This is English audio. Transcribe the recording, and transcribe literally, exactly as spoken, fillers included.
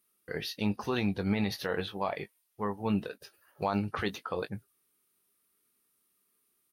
Others, including the minister's wife, were wounded, one critically.